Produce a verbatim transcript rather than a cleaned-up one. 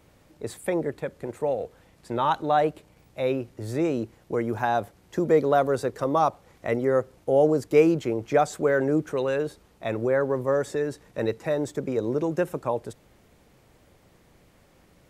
is fingertip control. It's not like a Z where you have two big levers that come up and you're always gauging just where neutral is and where reverse is, and it tends to be a little difficult to